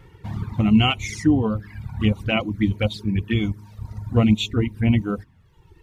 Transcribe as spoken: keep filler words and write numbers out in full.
but I'm not sure if that would be the best thing to do, running straight vinegar